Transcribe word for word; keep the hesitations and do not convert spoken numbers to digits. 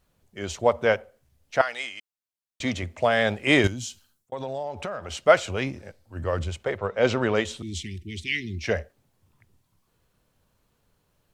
is what that Chinese strategic plan is for the long term, especially in regards to this paper, as it relates to the Southwest Island chain.